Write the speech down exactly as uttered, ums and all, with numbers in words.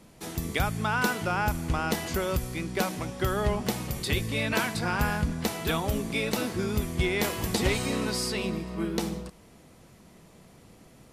Got my life, my truck, and got my girl. Taking our time, don't give a hoot, yeah, we're taking the scenic route.